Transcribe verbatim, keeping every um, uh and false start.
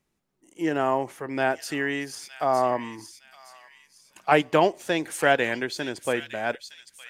you know, from that series. Um, I don't think Fred Anderson has played bad.